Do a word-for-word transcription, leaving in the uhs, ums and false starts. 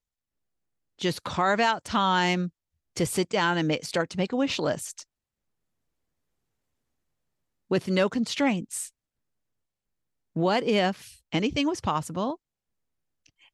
Just carve out time to sit down and make, start to make a wish list with no constraints. What if anything was possible